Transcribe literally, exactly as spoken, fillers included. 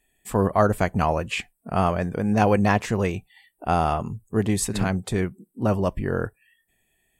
for artifact knowledge, um, and, and that would naturally um, reduce the time to level up your